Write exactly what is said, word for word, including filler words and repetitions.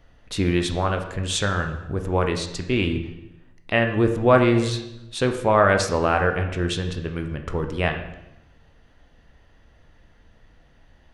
Jude is one of concern with what is to be, and with what is, so far as the latter enters into the movement toward the end.